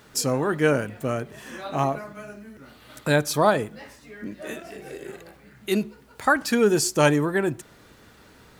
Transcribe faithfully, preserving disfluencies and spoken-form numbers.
So we're good, but uh, that's right. In part two of this study, we're going to